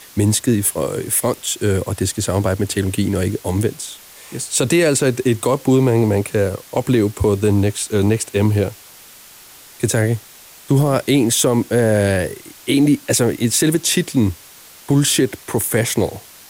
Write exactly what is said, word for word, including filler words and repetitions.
mennesket i front, øh, og det skal samarbejde med teknologien og ikke omvendt. Yes. Så det er altså et, et godt bud, man, man kan opleve på The Next, uh, Next M her. Ketake, du har en, som er egentlig, altså et selve titlen, Bullshit Professional,